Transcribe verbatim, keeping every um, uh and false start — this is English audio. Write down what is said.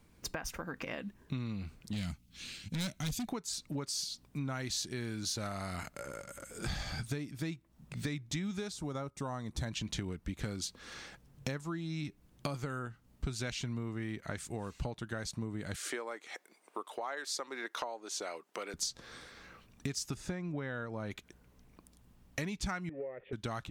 it's best for her kid. Mm, yeah. And I think what's what's nice is uh, uh, they they they do this without drawing attention to it, because every other possession movie I, or poltergeist movie, I feel like requires somebody to call this out. But it's it's the thing where, like, anytime you watch a docu